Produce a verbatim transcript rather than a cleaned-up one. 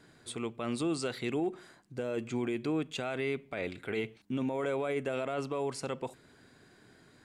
سلو پنځوس ذخیرو د جوړېدو چارې پیل کړې. نوموړی وایي دغه راز به ورسره په